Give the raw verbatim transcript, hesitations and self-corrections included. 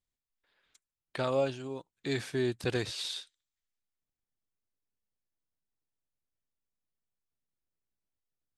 Caballo F tres.